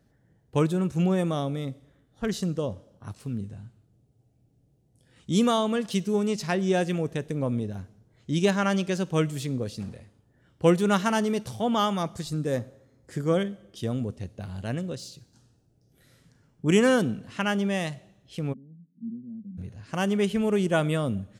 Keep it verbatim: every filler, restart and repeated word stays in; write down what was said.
벌 주는 부모의 마음이 훨씬 더 아픕니다. 이 마음을 기드온이 잘 이해하지 못했던 겁니다. 이게 하나님께서 벌 주신 것인데, 벌 주는 하나님이 더 마음 아프신데 그걸 기억 못했다라는 것이죠. 우리는 하나님의 힘으로 일해야 됩니다. 하나님의 힘으로 일하면